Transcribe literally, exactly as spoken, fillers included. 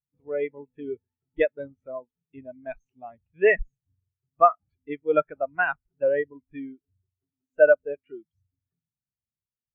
were able to get themselves in a mess like this. But if we look at the map, they're able to set up their troops